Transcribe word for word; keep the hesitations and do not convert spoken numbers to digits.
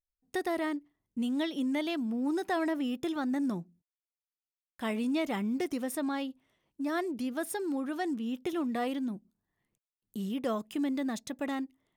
കത്ത് തരാൻ നിങ്ങൾ ഇന്നലെ മൂന്ന് തവണ വീട്ടിൽ വന്നെന്നോ? കഴിഞ്ഞ രണ്ട് ദിവസമായി ഞാൻ ദിവസം മുഴുവൻ വീട്ടിലുണ്ടായിരുന്നു. ഈ ഡോക്യുമെന്റ് നഷ്ടപ്പെടാൻ